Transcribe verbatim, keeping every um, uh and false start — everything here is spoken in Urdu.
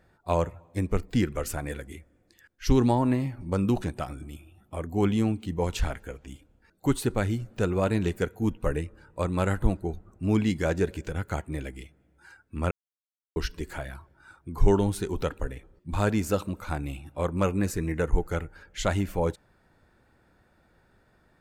اور ان پر تیر برسانے لگے۔ شورماؤں نے بندوقیں تان لیں اور گولیوں کی بوچھار کر دی۔ کچھ سپاہی تلواریں لے کر کود پڑے اور مراٹھوں کو مولی گاجر کی طرح کاٹنے لگے۔ مراٹھوں نے دکھایا، گھوڑوں سے اتر پڑے، بھاری زخم کھانے اور مرنے سے نڈر ہو کر شاہی فوج